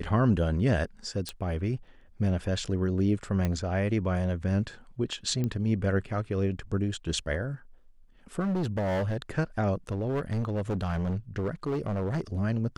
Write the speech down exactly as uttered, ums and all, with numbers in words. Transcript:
harm done yet," said Spivey, manifestly relieved from anxiety by an event which seemed to me better calculated to produce despair. Firmby's ball had cut out the lower angle of the diamond directly on a right line with